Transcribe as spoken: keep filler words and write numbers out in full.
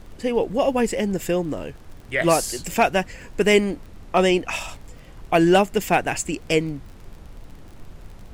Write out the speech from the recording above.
Tell you what, what a way to end the film, though. Yes. Like, the fact that... But then, I mean, I love the fact that's the end...